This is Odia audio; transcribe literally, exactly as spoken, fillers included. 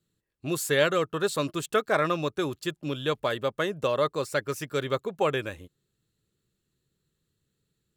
ମୁଁ ସେୟାର୍ଡ ଅଟୋରେ ସନ୍ତୁଷ୍ଟ କାରଣ ମୋତେ ଉଚିତ ମୂଲ୍ୟ ପାଇବା ପାଇଁ ଦର କଷାକଷି କରିବାକୁ ପଡ଼େ ନାହିଁ।